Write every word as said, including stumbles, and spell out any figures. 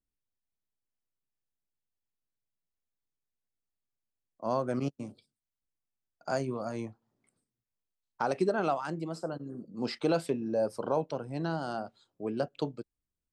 اه جميل. ايوه ايوه. على كده انا لو عندي مثلا مشكله في ال- في الراوتر هنا واللابتوب،